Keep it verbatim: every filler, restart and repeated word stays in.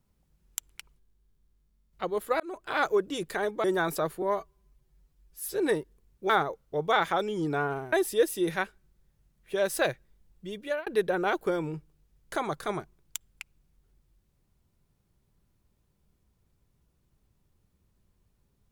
Abofra no a odii kan ba nyansafoɔ sene wɔn a wɔbaa ha no nyinaa. Ansiesie ha, hwɛ sɛ biribiara deda n'akwan mu kamakama.